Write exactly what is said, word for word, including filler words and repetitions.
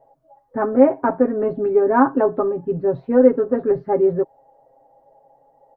També ha permès millorar l'automatització de totes les àrees de